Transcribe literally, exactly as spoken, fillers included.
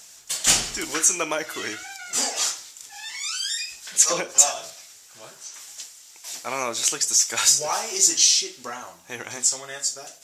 Dude, what's in the microwave? It's oh, God. What? I don't know, it just looks disgusting. Why is it shit brown? Hey, right? Can someone answer that?